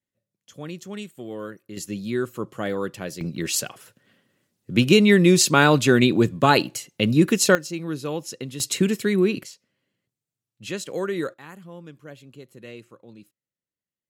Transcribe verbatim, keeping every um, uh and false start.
twenty twenty-four is the year for prioritizing yourself. Begin your new smile journey with Byte, and you could start seeing results in just two to three weeks. Just order your at-home impression kit today for only